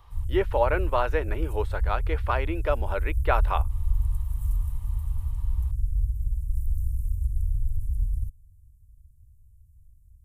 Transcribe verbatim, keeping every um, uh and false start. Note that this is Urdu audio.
یہ فوراً واضح نہیں ہو سکا کہ فائرنگ کا محرک کیا تھا۔